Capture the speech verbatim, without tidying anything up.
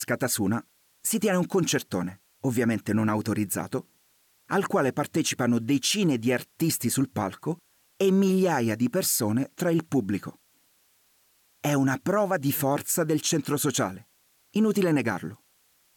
Scatasuna si tiene un concertone, ovviamente non autorizzato, al quale partecipano decine di artisti sul palco e migliaia di persone tra il pubblico. È una prova di forza del centro sociale, inutile negarlo.